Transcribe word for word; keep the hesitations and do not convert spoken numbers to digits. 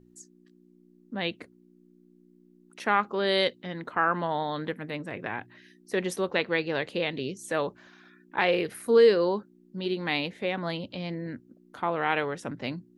like chocolate and caramel and different things like that. So it just looked like regular candy. So I flew meeting my family in Colorado or something.